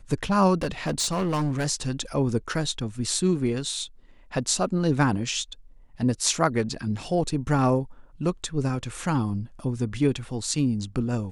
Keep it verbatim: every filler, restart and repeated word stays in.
The cloud that had so long rested over the crest of Vesuvius had suddenly vanished, and its rugged and haughty brow looked without a frown over the beautiful scenes below.